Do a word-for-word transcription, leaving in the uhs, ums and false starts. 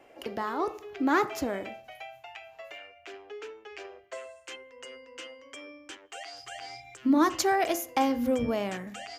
about matter. Matter is everywhere.